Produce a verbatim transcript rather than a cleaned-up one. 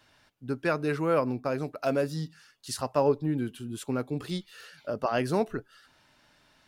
de perdre des joueurs, donc par exemple Amavi qui ne sera pas retenu de, de ce qu'on a compris, euh, par exemple,